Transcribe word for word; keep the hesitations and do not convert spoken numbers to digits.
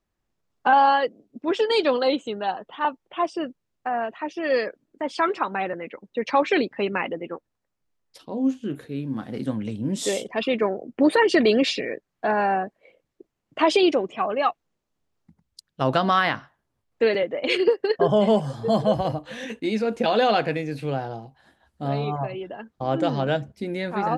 呃，不是那种类型的，它它是呃它是在商场卖的那种，就超市里可以买的那种。超市可以买的一种零对，食。它是一种不算是零食，呃，它是一种调料。老干妈呀。对对对，哦，你一说调料了，肯定就出来了。啊，可以可以的。好的好嗯，的，今天非常